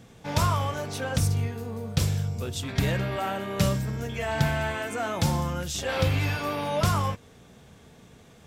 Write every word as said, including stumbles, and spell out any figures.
Trust you, but you get a lot of love from the guys. I wanna show you all.